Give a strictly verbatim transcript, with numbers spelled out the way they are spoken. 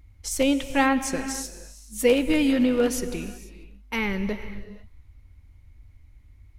Saint Francis Xavier University, and